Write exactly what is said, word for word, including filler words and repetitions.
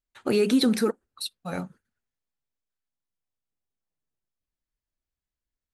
어, 얘기 좀 들어보고 싶어요.